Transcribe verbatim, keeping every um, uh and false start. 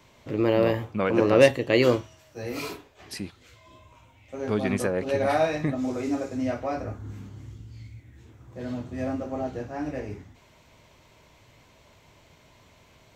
Primera no, vez, no como la vez que cayó. Sí. Sí. Entonces, no, yo ni sabía que grave, la hemoglobina le tenía cuatro. Pero me estuvieron dando por las de sangre y